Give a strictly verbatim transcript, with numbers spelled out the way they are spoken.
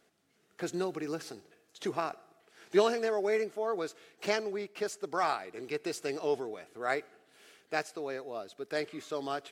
because nobody listened. It's too hot. The only thing they were waiting for was, can we kiss the bride and get this thing over with, right? That's the way it was. But thank you so much.